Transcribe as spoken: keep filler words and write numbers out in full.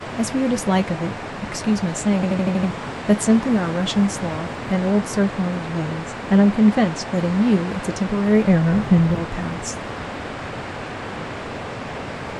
As for your dislike of it, excuse my saying, that's simply our Russian slaw and old Sir Thorn's ways, and I'm convinced that in you it's a temporary error and will pass.